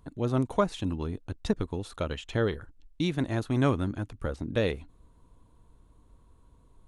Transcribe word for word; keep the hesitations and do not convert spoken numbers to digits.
was unquestionably a typical Scottish Terrier, even as we know them at the present day.